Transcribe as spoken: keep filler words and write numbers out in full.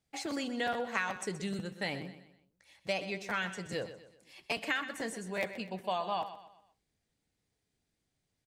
actually know how to do the thing that you're trying to do. And competence is where people fall off.